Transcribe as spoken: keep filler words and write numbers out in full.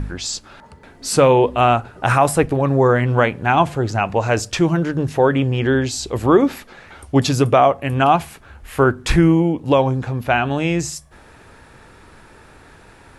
So uh, a house like the one we're in right now, for example, has two hundred forty meters of roof, which is about enough for two low-income families